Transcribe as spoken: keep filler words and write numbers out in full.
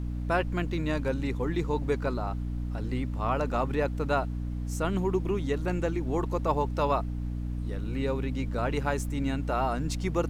ಬ್ಯಾಡ್ಮಿಂಟನ್ಯಾಗ್ ಅಲ್ಲಿ ಹೊಳ್ಳಿ ಹೋಗ್ಬೇಕಲ್ಲ ಅಲ್ಲಿ ಭಾಳ ಗಾಬ್ರಿ ಆಗ್ತದ. ಸಣ್ ಹುಡುಗ್ರು ಎಲ್ಲಂದಲ್ಲಿ ಓಡ್ಕೊತ ಹೋಗ್ತಾವ. ಎಲ್ಲಿ ಅವ್ರಿಗಿ ಗಾಡಿ ಹಾಯ್ಸ್ತೀನಿ ಅಂತ ಅಂಜ್ಕಿ ಬರ್ತದ.